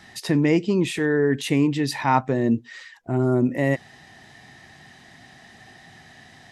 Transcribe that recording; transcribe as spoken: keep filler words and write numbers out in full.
to making sure changes happen. Um, and